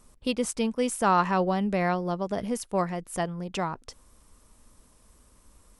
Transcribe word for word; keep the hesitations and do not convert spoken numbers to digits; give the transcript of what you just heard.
He distinctly saw how one barrel leveled at his forehead suddenly dropped.